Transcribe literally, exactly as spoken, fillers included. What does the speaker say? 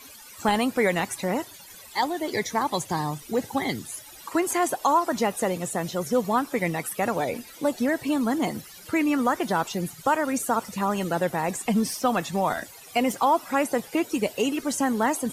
Planning for your next trip? Elevate your travel style with Quince. Quince has all the jet-setting essentials you'll want for your next getaway, like European linen, premium luggage options, buttery soft Italian leather bags, and so much more. And is all priced at fifty to eighty percent less than